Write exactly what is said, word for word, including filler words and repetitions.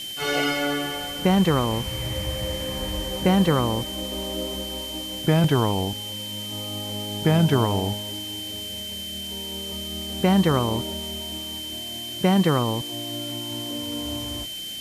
Banderole. Banderole. Banderole. Banderole. Banderole. Banderole.